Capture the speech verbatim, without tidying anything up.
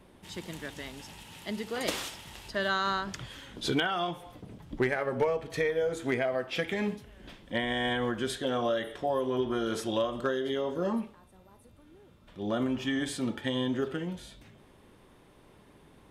chicken drippings and deglaze. Ta-da! So now we have our boiled potatoes, we have our chicken, and we're just gonna like pour a little bit of this love gravy over them. The lemon juice and the pan drippings.